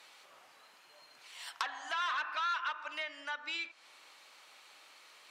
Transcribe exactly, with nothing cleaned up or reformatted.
अल्लाह का अपने नबी